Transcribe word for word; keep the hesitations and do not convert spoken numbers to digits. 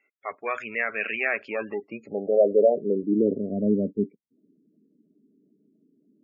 Papua Ginea Berria ekialdetik mendebaldera mendilerro garai batek.